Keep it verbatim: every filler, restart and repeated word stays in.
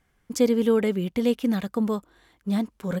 ചെരുവിലൂടെ വീട്ടിലേക്ക് നടക്കുമ്പോ ഞാൻ പുറ